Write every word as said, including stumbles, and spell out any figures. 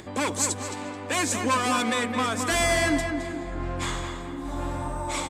Post. This is where I made my stand.